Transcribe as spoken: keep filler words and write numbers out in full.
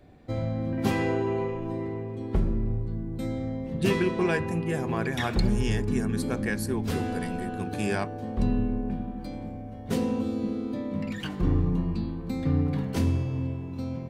जी बिल्कुल, I think ये हमारे हाथ में ही है कि हम इसका कैसे उपयोग करेंगे, क्योंकि आप